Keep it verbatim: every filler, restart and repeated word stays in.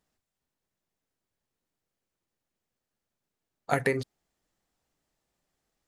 Attention.